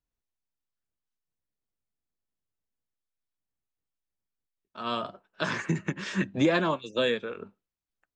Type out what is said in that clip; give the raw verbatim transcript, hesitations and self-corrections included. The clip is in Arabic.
اه دي انا وانا صغير.